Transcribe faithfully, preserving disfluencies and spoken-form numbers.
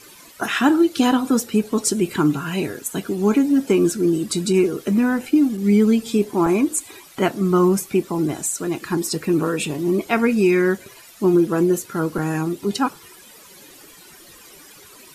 how do we get all those people to become buyers? Like, what are the things we need to do? And there are a few really key points that most people miss when it comes to conversion. And every year when we run this program, we talk